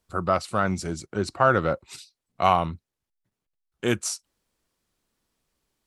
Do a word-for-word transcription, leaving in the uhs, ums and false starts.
her best friends is is part of it. Um, it's